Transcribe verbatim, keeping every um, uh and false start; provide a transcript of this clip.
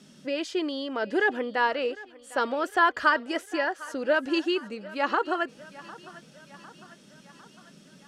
वेशिनी मधुरभण्डारे समोसाखाद्यस्य सुरभिः दिव्यः भवति।